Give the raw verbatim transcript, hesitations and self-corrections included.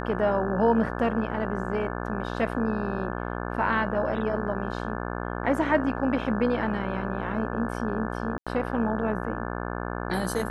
كده، وهو مختارني انا بالذات، مش شافني في قعده وقال يلا ماشي. عايزه حد يكون بيحبني انا، يعني انتي انتي شايفه الموضوع ازاي؟ انا شايف